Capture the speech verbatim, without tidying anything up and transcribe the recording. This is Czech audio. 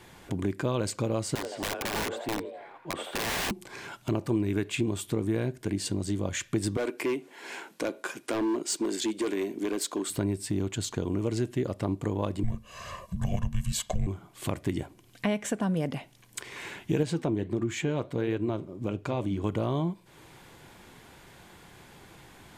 republika, ale skládá se z ostrovů a na tom největším ostrově, který se nazývá Špicberky, tak tam jsme zřídili vědeckou stanici Jihočeské univerzity a tam provádíme dlouhodobý výzkum v Arktidě. A jak se tam jede? Jede se tam jednoduše a to je jedna velká výhoda.